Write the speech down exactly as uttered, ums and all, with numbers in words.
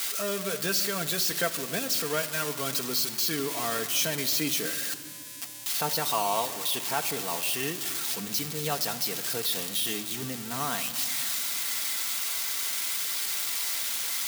of disco in just a couple of minutes, but right now we're going to listen to our Chinese teacher. 大家好，我是 Patrick 老师。我们今天要讲解的课程是 Unit nine。